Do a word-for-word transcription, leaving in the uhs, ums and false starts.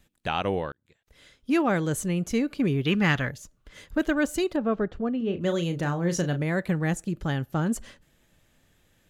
dot org. You are listening to Community Matters. With the receipt of over twenty-eight million dollars in American Rescue Plan funds,